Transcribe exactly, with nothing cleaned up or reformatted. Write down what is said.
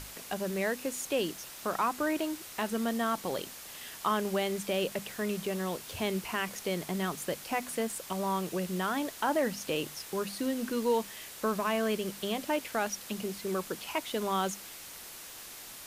of America's states for operating as a monopoly. On Wednesday, Attorney General Ken Paxton announced that Texas, along with nine other states, were suing Google for violating antitrust and consumer protection laws